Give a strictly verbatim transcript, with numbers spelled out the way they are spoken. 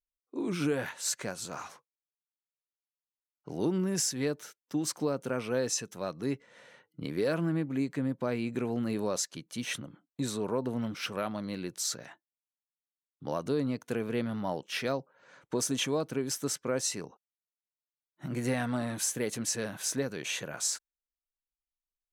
«Уже сказал». Лунный свет, тускло отражаясь от воды, неверными бликами поигрывал на его аскетичном, изуродованном шрамами лице. Молодой некоторое время молчал, после чего отрывисто спросил: «Где мы встретимся в следующий раз?»